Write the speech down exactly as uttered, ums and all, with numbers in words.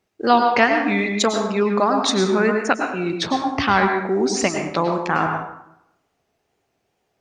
落緊雨仲要趕住去鰂魚涌太古城道站